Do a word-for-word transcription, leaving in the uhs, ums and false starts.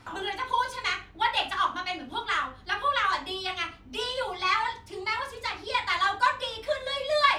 มึงเลยจะพูดใช่ไหมว่าเด็กจะออกมาเป็นเหมือนพวกเราแล้วพวกเราอ่ะดียังไงดีอยู่แล้วถึงแม้ว่าชีวิตจะเหี้ยแต่เราก็ดีขึ้นเรื่อย